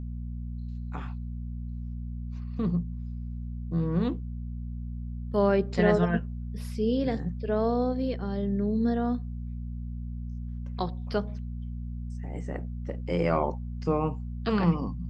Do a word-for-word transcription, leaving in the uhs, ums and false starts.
Ah. Mh. Poi Ce ne trovi, sono sì, la eh. trovi al numero otto. sei, sette e otto. Ok. Mm.